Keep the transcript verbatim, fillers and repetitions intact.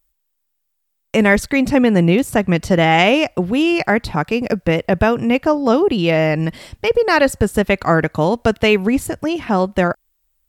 In our Screen Time in the News segment today, we are talking a bit about Nickelodeon. Maybe not a specific article, but they recently held their